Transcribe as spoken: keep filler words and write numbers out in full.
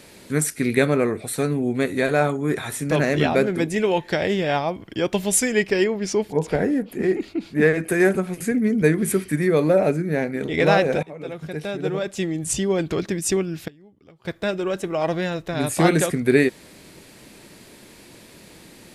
ماسك الجمل ولا الحصان وما... يا لهوي، حاسس ان انا طب ايام يا عم البدو. مدينة واقعية يا عم، يا تفاصيلك يا يوبي سوفت. واقعية ايه؟ يا انت يا تفاصيل مين ده؟ يوبي سوفت دي والله العظيم يعني، يا جدع، الله انت لا حول انت ولا لو قوة خدتها الا بالله. دلوقتي من سيوة، انت قلت من سيوة للفيوم، لو خدتها دلوقتي بالعربية هت- من سيوة هتعدي أك- لاسكندرية.